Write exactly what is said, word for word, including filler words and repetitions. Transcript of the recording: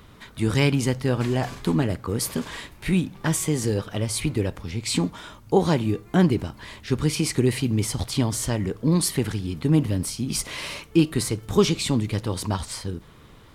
du réalisateur Thomas Lacoste. Puis, à seize heures, à la suite de la projection, aura lieu un débat. Je précise que le film est sorti en salle le onze février deux mille vingt-six et que cette projection du quatorze mars